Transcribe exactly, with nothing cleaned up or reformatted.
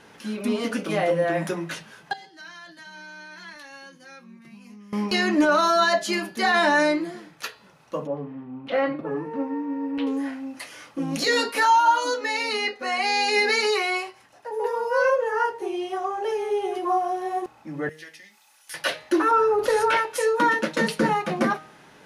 Keep me together. You know what you've done, and you call me baby. I know I'm not the only one. You ready, J T? Oh, do I, do I just back up?